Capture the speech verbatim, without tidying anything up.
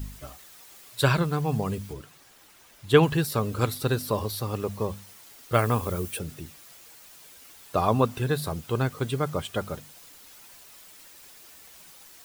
ଯାହାର ନାମ ମଣିପୁର, ଯେଉଁଠି ସଂଘର୍ଷରେ ଶହ ଶହ ଲୋକ ପ୍ରାଣ ହରାଉଛନ୍ତି, ତା ମଧ୍ୟରେ ସାନ୍ତ୍ୱନା ଖୋଜିବା କଷ୍ଟକର।